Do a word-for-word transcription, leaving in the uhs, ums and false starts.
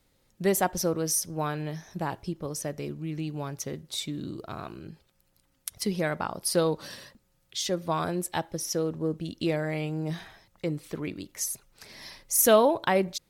this episode was one that people said they really wanted to um, to hear about. So Siobhan's episode will be airing in three weeks. So I